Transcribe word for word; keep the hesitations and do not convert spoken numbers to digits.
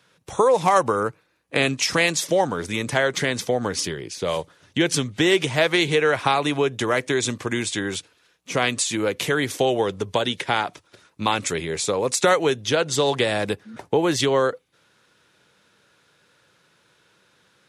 Pearl Harbor, and Transformers, the entire Transformers series. So you had some big, heavy-hitter Hollywood directors and producers trying to uh, carry forward the buddy cop mantra here. So let's start with Judd Zulgad. What was your